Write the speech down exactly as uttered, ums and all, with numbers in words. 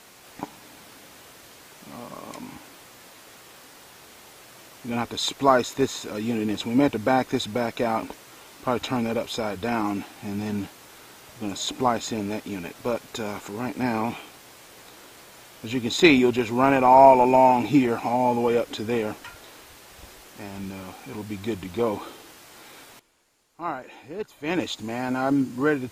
Um, you're going to have to splice this uh, unit in. So we may have to back this back out, probably turn that upside down, and then we're going to splice in that unit. But uh, for right now, as you can see, you'll just run it all along here, all the way up to there, and uh, it'll be good to go. Alright, it's finished, man. I'm ready to